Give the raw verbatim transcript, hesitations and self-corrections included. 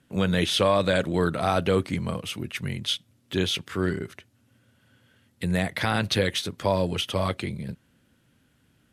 when they saw that word adokimos, which means disapproved, in that context that Paul was talking in,